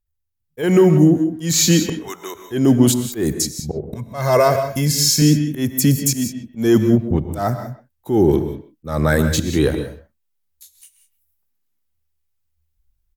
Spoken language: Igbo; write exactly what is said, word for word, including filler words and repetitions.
Enugu isi obodo Enugu steeti bụ mpaghara isi etiti na-egwupụta coal na Nigeria.